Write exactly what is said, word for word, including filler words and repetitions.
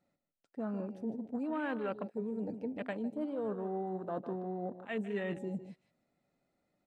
그냥 좀 보기만 해도 약간 배부른 느낌? 약간 인테리어로 나도 알지, 알지.